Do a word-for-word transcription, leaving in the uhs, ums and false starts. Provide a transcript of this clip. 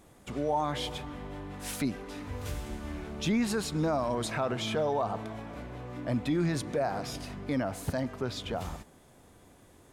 washed feet. Jesus knows how to show up and do his best in a thankless job.